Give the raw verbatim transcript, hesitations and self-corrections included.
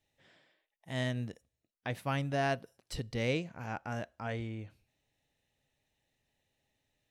And I find that today, I, I, I